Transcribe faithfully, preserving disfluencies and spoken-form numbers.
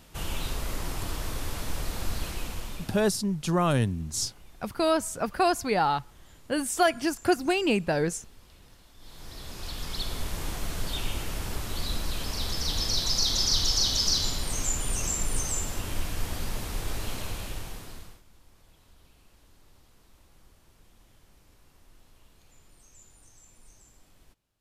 Person drones. Of course, of course we are. It's like just because we need those.